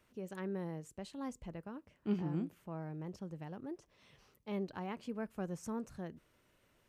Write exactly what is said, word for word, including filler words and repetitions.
Yes, I'm a specialized pedagogue mm-hmm. um, for mental development, and I actually work for the Centre